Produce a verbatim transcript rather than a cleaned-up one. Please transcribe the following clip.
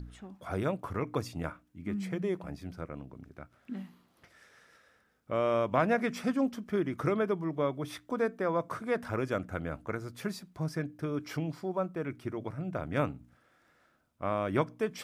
그렇죠. 과연 그럴 것이냐. 이게 음. 최대의 관심사라는 겁니다. 네. 어, 만약에 최종 투표율이 그럼에도 불구하고 십구 대 때와 크게 다르지 않다면 그래서 칠십 퍼센트 중후반대를 기록을 한다면 어, 역대